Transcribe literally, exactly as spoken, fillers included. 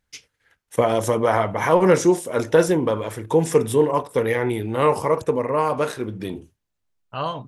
ف- فبحاول اشوف التزم، ببقى في الكومفورت زون اكتر، يعني ان انا لو خرجت براها بخرب الدنيا. اه